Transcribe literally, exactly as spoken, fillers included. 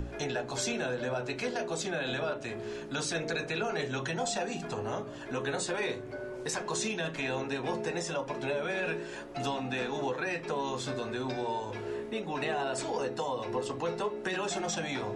en la cocina del debate. ¿Qué es la cocina del debate? Los entretelones, lo que no se ha visto, ¿no? Lo que no se ve. Esa cocina que donde vos tenés la oportunidad de ver, donde hubo retos, donde hubo ninguneadas, hubo de todo, por supuesto, pero eso no se vio.